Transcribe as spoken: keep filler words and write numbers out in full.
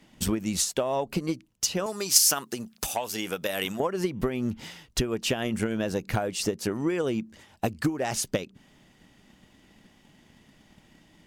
with his style. Can you tell me something positive about him? What does he bring to a change room as a coach that's a really a good aspect?